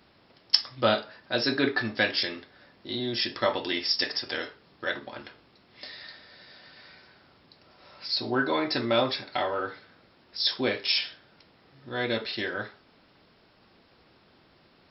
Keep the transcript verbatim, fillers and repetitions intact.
But as a good convention, you should probably stick to the red one. So we're going to mount our switch right up here.